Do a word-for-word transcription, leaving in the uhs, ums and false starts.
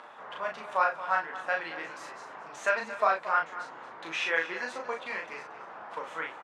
twenty-five hundred family businesses in seventy-five countries to share business opportunities for free.